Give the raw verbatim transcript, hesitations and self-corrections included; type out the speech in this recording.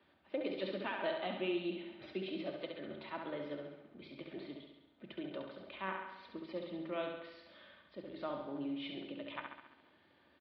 I think it's just the fact that every species has different metabolism. We see differences between dogs and cats with certain drugs. So, for example, you shouldn't give a cat